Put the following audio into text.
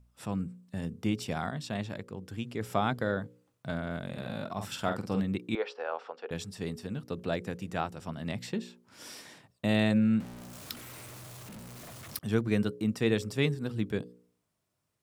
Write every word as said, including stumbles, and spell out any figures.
van uh, dit jaar zijn ze eigenlijk al drie keer vaker uh, afgeschakeld dan in de eerste helft van tweeduizend tweeëntwintig. Dat blijkt uit die data van Enexis. En het is ook bekend dat in tweeduizend tweeëntwintig liepen